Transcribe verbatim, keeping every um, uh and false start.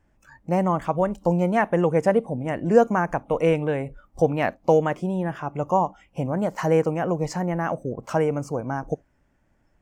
แน่นอนครับเพราะตรงนี้เนี่ยเป็นโลเคชั่นที่ผมเนี่ยเลือกมากับตัวเองเลยผมเนี่ยโตมาที่นี่นะครับแล้วก็เห็นว่าเนี่ยทะเลตรงเนี้ยโลเคชั่นเนี้ยนะโอ้โหทะเลมันสวยมาก